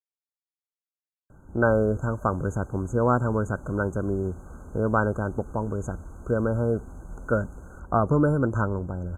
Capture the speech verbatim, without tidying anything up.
ในทางฝั่งบริษัทผมเชื่อว่าทางบริษัทกำลังจะมีนโยบายในการปกป้องบริษัทเพื่อไม่ให้เกิดเอ่อเพื่อไม่ให้มันพังลงไปนะ